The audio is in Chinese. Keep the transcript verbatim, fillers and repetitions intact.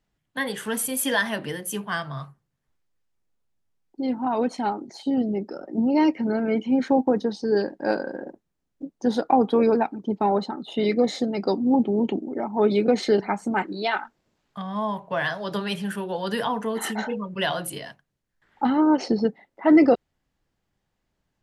那你除了新西兰还有别的计划吗？计划我想去那个，你应该可能没听说过，就是呃，就是澳洲有两个地方我想去，一个是那个乌鲁鲁，然后一个是塔斯马尼亚。哦，果然我都没听说过，我对澳洲其实非常不了解。啊，是是，它那个